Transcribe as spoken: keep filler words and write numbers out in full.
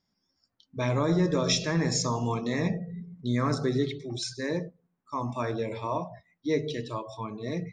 برای داشتن سامانه نیاز به یک پوسته، کامپایلرها، یک کتابخانه